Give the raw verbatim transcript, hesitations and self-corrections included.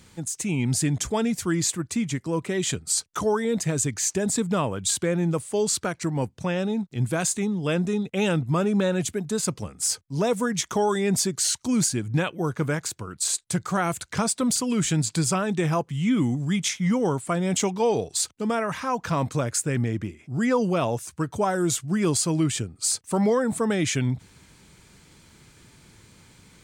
teams in twenty-three strategic locations. Corient has extensive knowledge spanning the full spectrum of planning, investing, lending, and money management disciplines. Leverage Corient's exclusive network of experts to craft custom solutions designed to help you reach your financial goals, no matter how complex they may be. Real wealth requires real solutions. For more information,